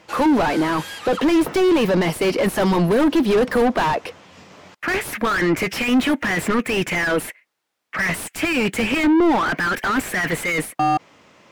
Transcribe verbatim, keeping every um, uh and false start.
call right now, but please do leave a message and someone will give you a call back. Press one to change your personal details. Press two to hear more about our services.